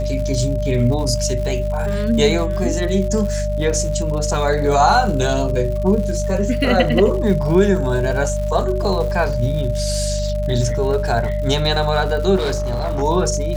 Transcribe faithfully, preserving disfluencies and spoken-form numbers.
aquele queijinho cremoso que você pega, pá, uhum. e aí uma coisa ali, tu, e eu senti um gosto amargo, eu, ah, não, velho, puta, os caras estragou o mergulho, mano, era só não colocar vinho. Eles colocaram. E a minha namorada adorou, assim, ela amou, assim,